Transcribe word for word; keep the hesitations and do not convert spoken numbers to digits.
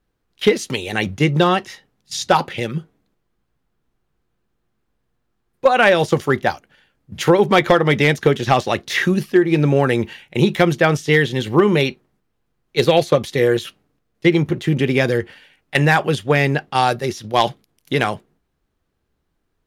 kissed me, and I did not stop him. But I also freaked out. Drove my car to my dance coach's house at like two thirty in the morning, and he comes downstairs, and his roommate is also upstairs. Didn't even put two and two together. And that was when uh, they said, well, you know,